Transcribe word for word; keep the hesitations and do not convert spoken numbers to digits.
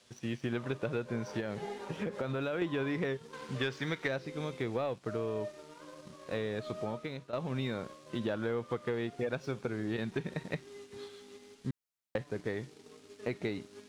Sí, sí le prestaste atención. Cuando la vi yo dije, yo sí me quedé así como que wow, pero eh, supongo que en Estados Unidos. Y ya luego fue que vi que era superviviente. Esto, ok. Ok.